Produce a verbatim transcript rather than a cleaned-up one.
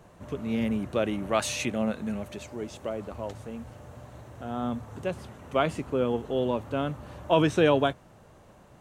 Putting the anti-bloody rust shit on it, and then I've just resprayed the whole thing. Um, but that's basically all, all I've done. Obviously I'll whack